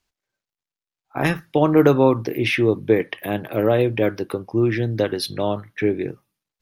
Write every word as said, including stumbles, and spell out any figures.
I have pondered about the issue a bit and arrived at the conclusion that is non-trivial.